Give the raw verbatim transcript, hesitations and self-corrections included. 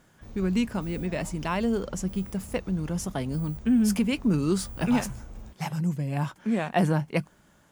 Vi var lige kommet hjem i hver sin lejlighed, og så gik der fem minutter, så ringede hun. Mm-hmm. Skal vi ikke mødes? Jeg var ja. sådan, lad mig nu være. Ja. Altså, jeg